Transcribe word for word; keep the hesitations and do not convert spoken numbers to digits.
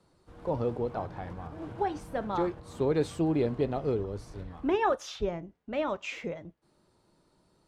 共和国倒台嘛？为什么？就所谓的苏联变到俄罗斯嘛？没有钱，没有权。